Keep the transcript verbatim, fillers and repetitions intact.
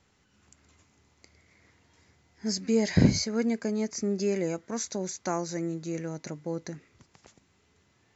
сбер сегодня конец недели я просто устал за неделю от работы